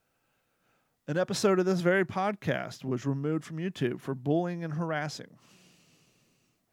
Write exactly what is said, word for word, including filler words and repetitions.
An episode of this very podcast was removed from YouTube for bullying and harassing.